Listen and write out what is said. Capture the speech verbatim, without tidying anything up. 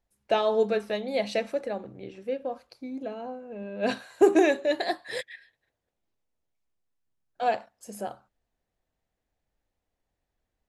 Tu as un repas de famille, à chaque fois, tu es là en mode, mais je vais voir qui là? euh Ouais, c'est ça.